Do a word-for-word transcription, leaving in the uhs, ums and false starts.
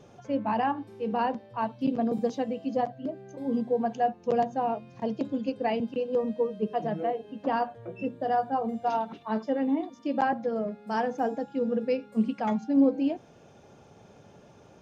से बारह के बाद आपकी मनोदशा देखी जाती है। तो उनको मतलब थोड़ा सा हल्के फुल्के क्राइम के लिए उनको देखा जाता है कि क्या किस तरह का उनका आचरण है। उसके बाद बारह साल तक की उम्र पे उनकी काउंसलिंग होती है।